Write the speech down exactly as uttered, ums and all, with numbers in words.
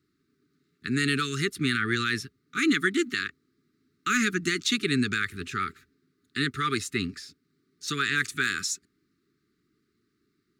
And then it all hits me and I realize I never did that. I have a dead chicken in the back of the truck, and it probably stinks. So I act fast.